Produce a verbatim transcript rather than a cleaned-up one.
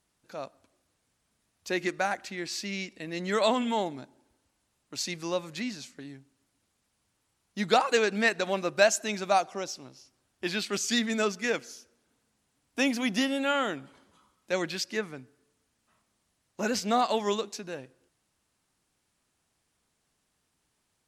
cup. Take it back to your seat, and in your own moment, receive the love of Jesus for you. You got to admit that one of the best things about Christmas is just receiving those gifts. Things we didn't earn, that were just given. Let us not overlook today.